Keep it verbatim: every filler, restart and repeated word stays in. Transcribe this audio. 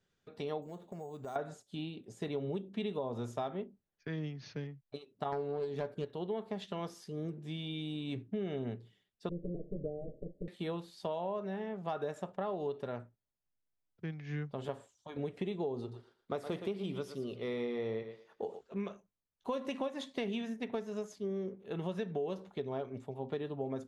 tem algumas comunidades que seriam muito perigosas, sabe? Sim, sim. Então, eu já tinha toda uma questão assim de, hum, se eu não tomar cuidado, é que eu só, né, vá dessa para outra. Entendi. Então já foi muito perigoso. Mas foi terrível, assim. É... o- ma- co- Tem coisas terríveis e tem coisas assim, eu não vou dizer boas, porque não é, não foi um período bom, mas